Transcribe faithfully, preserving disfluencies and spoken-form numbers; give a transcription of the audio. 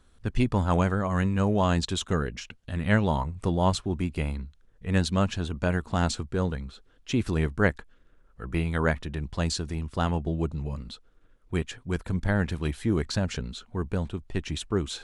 The people, however, are in no wise discouraged, and ere long the loss will be gain, inasmuch as a better class of buildings, chiefly of brick, are being erected in place of the inflammable wooden ones, which, with comparatively few exceptions, were built of pitchy spruce.